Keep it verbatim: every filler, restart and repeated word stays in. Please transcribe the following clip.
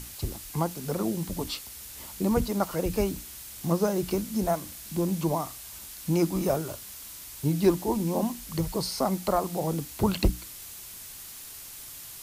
ci la màkk dara wump ko ci li ma ci naqari kay Masaalikul Jinaan doon jumaa néegu yàlla ñu jël ko ñoom def ko central boo xam ne politique